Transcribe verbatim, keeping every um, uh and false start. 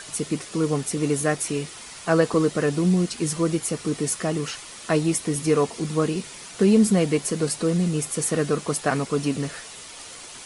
під впливом цивілізації, але коли передумують і згодяться пити з калюж, а їсти з дірок у дворі, то їм знайдеться достойне місце серед оркостаноподібних.